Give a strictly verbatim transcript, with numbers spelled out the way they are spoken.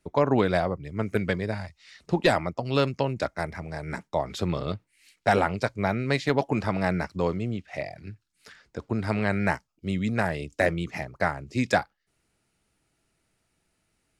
ก็รวยแล้วแบบนี้มันเป็นไปไม่ได้ทุกอย่างมันต้องเริ่มต้นจากการทำงานหนักก่อนเสมอแต่หลังจากนั้นไม่ใช่ว่าคุณทำงานหนักโดยไม่มีแผนแต่คุณทำงานหนักมีวินัยแต่มีแผนการที่จะ